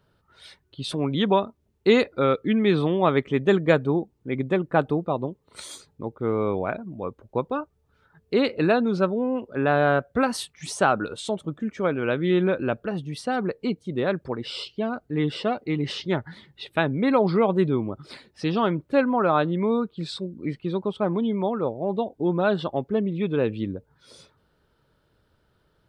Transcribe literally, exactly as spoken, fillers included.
qui sont libres et euh, une maison avec les Delgado, les Delgado, pardon. Donc euh, ouais, ouais, pourquoi pas. Et là, nous avons la place du Sable, centre culturel de la ville. La place du Sable est idéale pour les chiens, les chats et les chiens. J'ai fait un mélangeur des deux, moi. Ces gens aiment tellement leurs animaux qu'ils sont, qu'ils ont construit un monument leur rendant hommage en plein milieu de la ville.